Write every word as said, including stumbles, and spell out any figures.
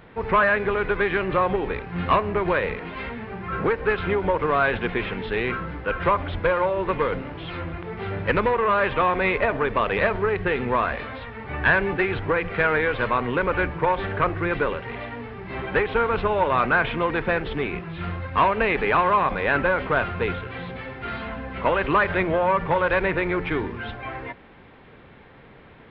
Triangular divisions are moving, underway. With this new motorized efficiency, the trucks bear all the burdens. In the motorized army, everybody, everything rides. And these great carriers have unlimited cross-country ability. They service all our national defense needs, our Navy, our Army, and aircraft bases. Call it lightning war, call it anything you choose.